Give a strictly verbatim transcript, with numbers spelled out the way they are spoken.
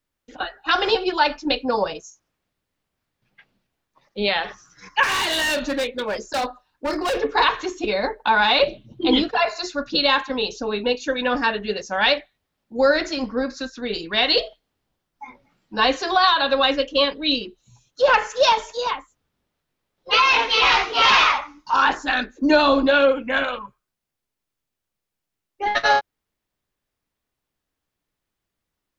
Fun. How many of you like to make noise? Yes. I love to make noise. So we're going to practice here, all right? And you guys just repeat after me so we make sure we know how to do this, all right? Words in groups of three. Ready? Nice and loud, otherwise I can't read. Yes, yes, yes. Yes, yes, yes. Awesome. No, no, no. No.